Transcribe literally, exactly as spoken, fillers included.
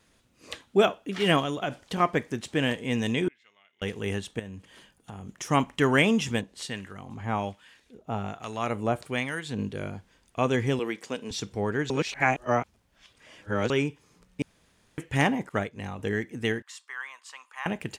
Well, you know, a, a topic that's been a, in the news a lot lately has been um, Trump derangement syndrome, how uh, a lot of left-wingers and uh, other Hillary Clinton supporters are really in panic right now. They're, they're experiencing panic attacks.